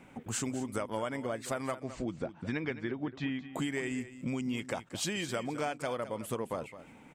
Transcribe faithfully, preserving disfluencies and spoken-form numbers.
kushungurudza pavanenge vachifanira kufudza dzinenge dziri kuti kwirei munyika. Zvii zvamungataura pamusoro pazvo?